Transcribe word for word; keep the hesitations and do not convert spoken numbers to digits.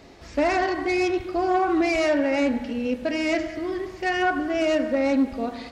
Серденько, миленький, присунься близенько,